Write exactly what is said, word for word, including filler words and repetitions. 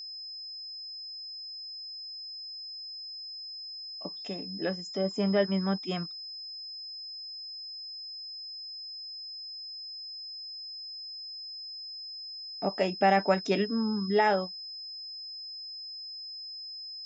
Ok, los estoy haciendo al mismo tiempo. Ok, para cualquier mm, lado.